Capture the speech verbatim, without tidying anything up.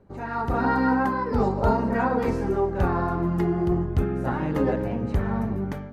ชาวฟ้าลูกอมพระวิษณุกรรมสายเลือดแห่งชา